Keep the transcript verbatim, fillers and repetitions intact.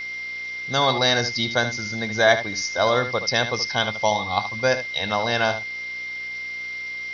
No, Atlanta's defense isn't exactly stellar, but Tampa's kind of fallen off a bit, and Atlanta